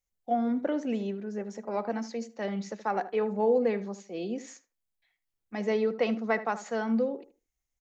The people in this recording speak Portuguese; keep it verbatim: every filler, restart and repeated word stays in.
compra os livros, aí você coloca na sua estante, você fala: "Eu vou ler vocês", mas aí o tempo vai passando